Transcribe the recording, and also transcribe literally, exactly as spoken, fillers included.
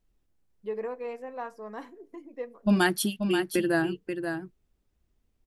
Yo creo que esa es la zona de, de- Con más chicle, ¿verdad? ¿Verdad?